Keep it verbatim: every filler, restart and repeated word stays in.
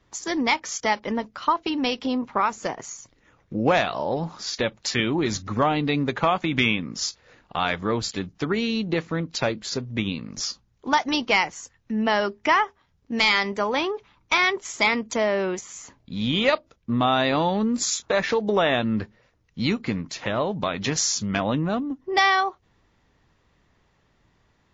What's the next step in the coffee-making process? Well, step two is grinding the coffee beans. I've roasted three different types of beans. Let me guess. Mocha, Mandling, and Santos. Yep, my own special blend. You can tell by just smelling them? No.